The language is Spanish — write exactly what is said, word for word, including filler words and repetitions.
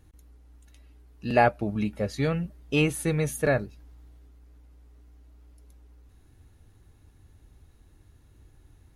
La publicación es semestral.